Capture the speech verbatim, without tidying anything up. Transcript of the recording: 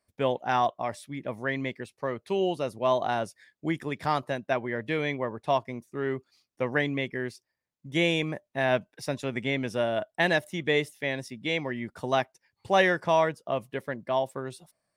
built out our suite of Rainmakers Pro tools, as well as weekly content that we are doing where we're talking through the Rainmakers game. Uh, essentially, the game is a N F T-based fantasy game where you collect player cards of different golfers